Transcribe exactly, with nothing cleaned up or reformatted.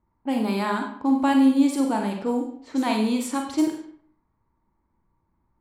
फरायनाया कम्पानिनि जौगानायखौ सुनायनि साबसिन